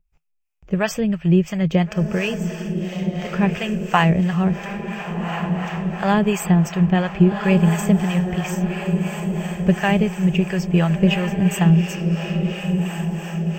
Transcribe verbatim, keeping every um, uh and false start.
The rustling of leaves in a gentle breeze, the crackling of fire in the hearth. Allow these sounds to envelop you, creating a symphony of peace. But guided imagery goes beyond visuals and sounds.